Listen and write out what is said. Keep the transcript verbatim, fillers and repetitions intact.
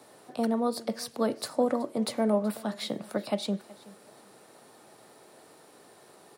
Animals exploit total internal reflection for catching food.